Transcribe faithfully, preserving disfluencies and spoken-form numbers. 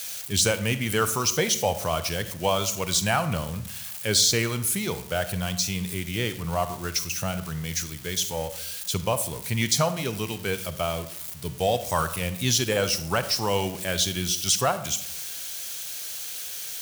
is that maybe their first baseball project was what is now known as Salem Field back in nineteen eighty-eight when Robert Rich was trying to bring Major League Baseball to Buffalo. Can you tell me a little bit about the ballpark, and is it as retro as it is described as?